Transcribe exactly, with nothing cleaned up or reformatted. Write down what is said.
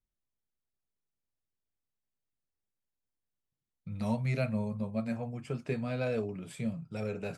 No, mira, no, no manejo mucho el tema de la devolución. La verdad